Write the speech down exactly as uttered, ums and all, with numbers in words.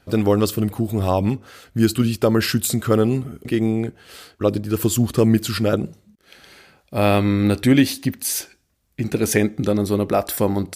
denn wollen was von dem Kuchen haben. Wie hast du dich damals schützen können gegen Leute, die da versucht haben mitzuschneiden? Ähm, natürlich gibt's Interessenten dann an so einer Plattform und